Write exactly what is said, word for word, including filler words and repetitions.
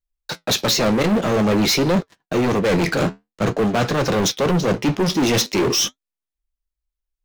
especialment en la medicina ayurvèdica per combatre trastorns de tipus digestius.